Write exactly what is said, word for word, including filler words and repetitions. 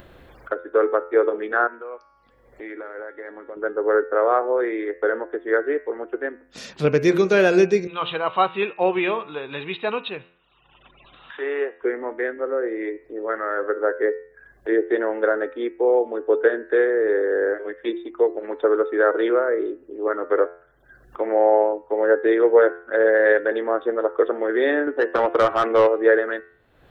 casi todo el partido dominando. Y la verdad que muy contento por el trabajo y esperemos que siga así por mucho tiempo. Repetir contra el Athletic no será fácil, obvio. ¿Les viste anoche? Sí, estuvimos viéndolo y, y bueno, es verdad que ellos tienen un gran equipo, muy potente, eh, muy físico, con mucha velocidad arriba y, y bueno, pero como como ya te digo, pues eh, venimos haciendo las cosas muy bien, estamos trabajando diariamente